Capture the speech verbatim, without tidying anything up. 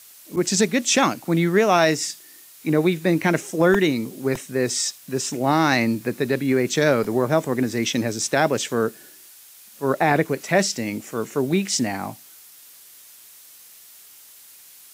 which is a good chunk when you realize, you know, we've been kind of flirting with this this line that the W H O, the World Health Organization, has established for for adequate testing for, for weeks now.